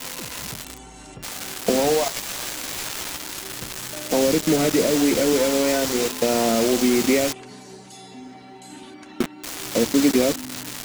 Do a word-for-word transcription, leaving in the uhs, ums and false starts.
وهو هو رتمه هادي قوي قوي قوي يعني، وبيعيش في فيديوهات